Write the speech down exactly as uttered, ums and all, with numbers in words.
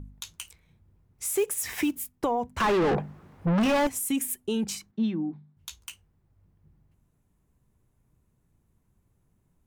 Six feet tall tire wear six inch heel.